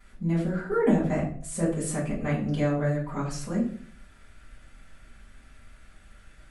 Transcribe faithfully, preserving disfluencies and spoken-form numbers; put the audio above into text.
"Never heard of it," said the second nightingale rather crossly.